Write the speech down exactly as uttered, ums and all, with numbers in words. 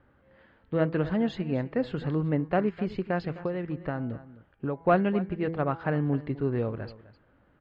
Durante los años siguientes, su salud mental y física se fue debilitando, lo cual no le impidió trabajar en multitud de obras.